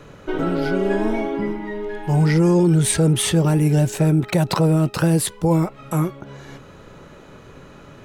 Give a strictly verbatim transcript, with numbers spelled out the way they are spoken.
Bonjour. Bonjour, nous sommes sur Aligre F M quatre-vingt-treize point un.